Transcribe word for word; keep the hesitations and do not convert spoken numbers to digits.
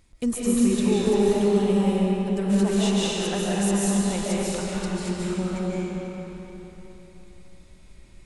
Instantly tall faded away, and the reflection of every single face was up to the corridor.